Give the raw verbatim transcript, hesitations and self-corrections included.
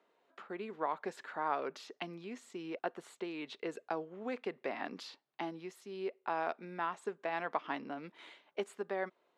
pretty raucous crowd, and you see at the stage is a wicked band, and you see a massive banner behind them. It's the Bear